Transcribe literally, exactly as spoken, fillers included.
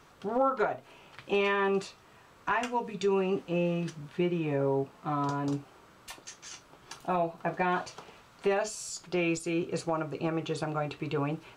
we're good. And I will be doing a video on, oh, I've got this daisy is one of the images I'm going to be doing.